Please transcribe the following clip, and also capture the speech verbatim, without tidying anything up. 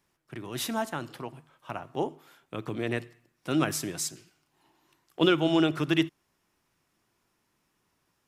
그리고 의심하지 않도록 하라고 권면했던 말씀이었습니다. 오늘 본문은 그들이